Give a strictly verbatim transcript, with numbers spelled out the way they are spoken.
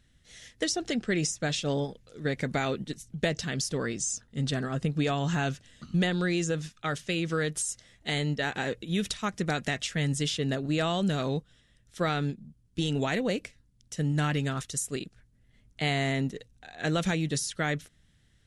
There's something pretty special, Rick, about just bedtime stories in general. I think we all have memories of our favorites, and uh, you've talked about that transition that we all know from being wide awake to nodding off to sleep. And I love how you described